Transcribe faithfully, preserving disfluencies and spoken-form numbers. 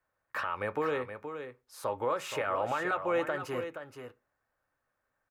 खांबे पळय सगळो शेळो मांडला पळय तांचेर.